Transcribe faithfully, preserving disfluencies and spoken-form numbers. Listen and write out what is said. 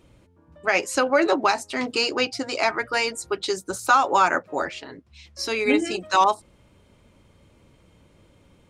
Right. So we're the western gateway to the Everglades, which is the saltwater portion. So you're going to mm-hmm. see dolphins.